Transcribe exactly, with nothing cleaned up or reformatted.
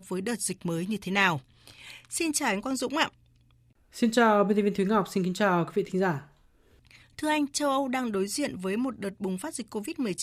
với đợt dịch mới như thế nào. Xin chào anh Quang Dũng ạ. Xin chào biên tập viên Thúy Ngọc, xin kính chào quý vị thính giả. Thưa anh, châu Âu đang đối diện với một đợt bùng phát dịch covid mười chín